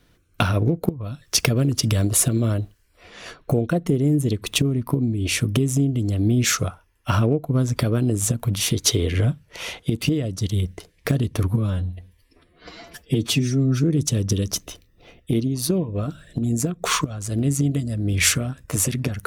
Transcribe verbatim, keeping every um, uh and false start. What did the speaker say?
ahabw'okuba kikaba nikigambisa amaani konka terenzire kukyoreka omu maisho g'ezindi nyamaishwa ahabw'okuba zikaba niziza kugishekyerera etwe yagira eti kare turwane. Ekijunjure kyagira kiti erizooba ninza kushwaza n'ezindi nyamaishwa tizirigaruka